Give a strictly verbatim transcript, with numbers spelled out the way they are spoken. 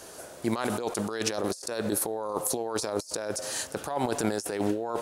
You might have built a bridge out of a stud before, or floors out of studs. The problem with them is they warp